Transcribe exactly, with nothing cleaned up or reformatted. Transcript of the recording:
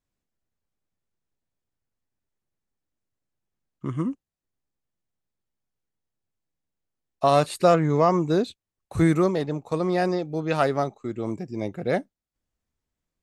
Hı hı. Ağaçlar yuvamdır. Kuyruğum elim kolum, yani bu bir hayvan kuyruğum dediğine göre.